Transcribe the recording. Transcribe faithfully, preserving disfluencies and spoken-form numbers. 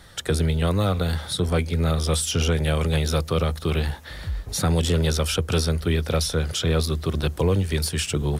zmieniona, ale z uwagi na zastrzeżenia organizatora, który samodzielnie zawsze prezentuje trasę przejazdu Tour de Pologne, więcej szczegółów